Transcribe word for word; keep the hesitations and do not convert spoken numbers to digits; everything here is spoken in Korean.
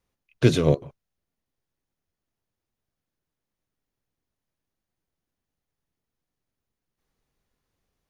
그죠.